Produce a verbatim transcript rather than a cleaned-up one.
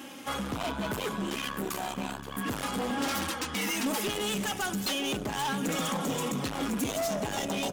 Mufirika pamfirika